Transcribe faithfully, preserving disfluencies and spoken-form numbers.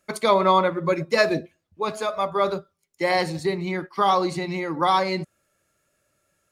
What's going on, everybody? Devin, what's up, my brother? Daz is in here. Crowley's in here. Ryan.